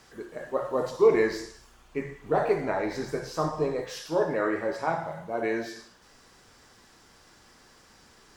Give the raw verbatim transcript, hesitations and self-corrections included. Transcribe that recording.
what, what's good is it recognizes that something extraordinary has happened. That is,